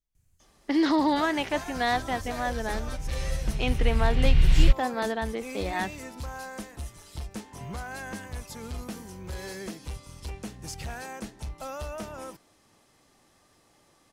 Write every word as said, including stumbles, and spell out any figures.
No manejas que nada se hace más grande. Entre más le quitas, más grande se hace.